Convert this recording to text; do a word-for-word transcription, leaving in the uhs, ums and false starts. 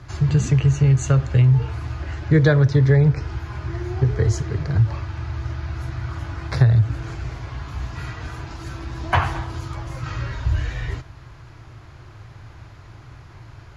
So just in case you need something. You're done with your drink? You're basically done. Okay.